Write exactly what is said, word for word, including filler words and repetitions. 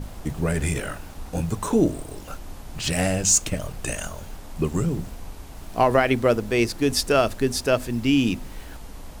right here on the Cool Jazz Countdown. LaRue. Alrighty, Brother Bass. Good stuff. Good stuff indeed.